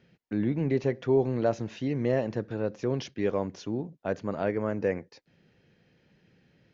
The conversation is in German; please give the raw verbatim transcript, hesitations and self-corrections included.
Lügendetektoren lassen viel mehr Interpretationsspielraum zu, als man allgemein denkt.